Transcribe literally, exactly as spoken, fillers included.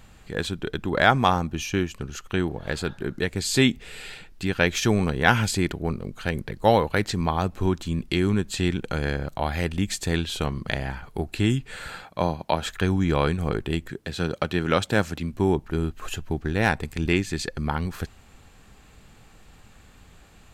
Altså, du er meget ambitiøs, når du skriver. Altså, jeg kan se de reaktioner, jeg har set rundt omkring, der går jo rigtig meget på din evne til øh, at have et ligestal, som er okay, og, og skrive i øjenhøjde, ikke? Altså, og det er vel også derfor, at din bog er blevet så populær, den kan læses af mange